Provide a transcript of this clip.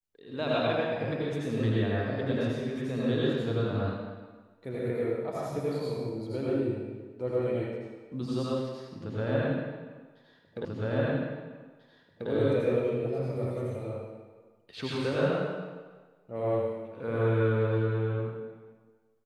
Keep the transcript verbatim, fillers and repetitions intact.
لا، بحب بحب كريستيان بيل، يعني بحب تمثيل كريستيان بيل في ذا باتمان. كده كده احسن تاني اصلا بالنسبه لي دارك نايت. بالظبط، انت فاهم. انت فاهم. طب قول لي انت آه، ايه احسن افلام شفتها؟ شفتها. اه. آه،